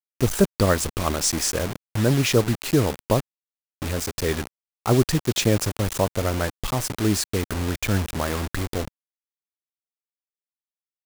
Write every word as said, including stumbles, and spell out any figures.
"The Thettar is upon us," he said, "and then we shall be killed, but," he hesitated, "I would take the chance if I thought that I might possibly escape and return to my own people."